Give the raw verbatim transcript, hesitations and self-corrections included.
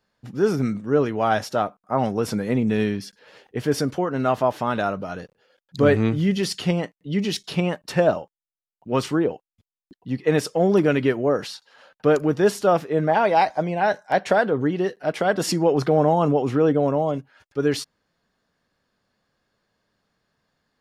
this is really why I stopped. I don't listen to any news. If it's important enough, I'll find out about it. But mm-hmm. you just can't, you just can't tell what's real. You, and it's only going to get worse. But with this stuff in Maui, I, I mean, I, I tried to read it. I tried to see what was going on, what was really going on. But there's